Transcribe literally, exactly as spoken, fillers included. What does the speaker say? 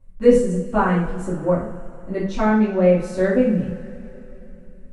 This is a fine piece of work, and a charming way of serving me.